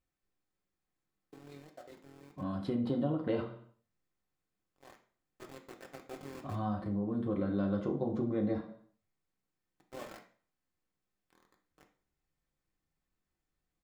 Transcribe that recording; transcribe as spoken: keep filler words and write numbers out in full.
Ờ, trên trên Đắk Lắk đấy à? À, thành phố Buôn Ma Thuột là là là chỗ vùng Trung Nguyên đấy à?